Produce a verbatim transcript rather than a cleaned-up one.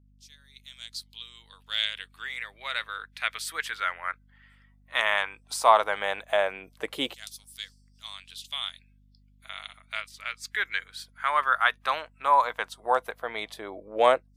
cherry, M X blue, or red, or green, or whatever type of switches I want, and solder them in, and the keycaps will fit on just fine. Uh, that's, that's good news. However, I don't know if it's worth it for me to want